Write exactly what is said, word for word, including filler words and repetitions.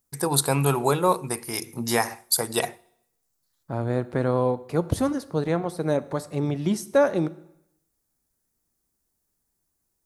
Estoy buscando el vuelo de que ya, o sea, ya. A ver, pero ¿qué opciones podríamos tener? Pues en mi lista, en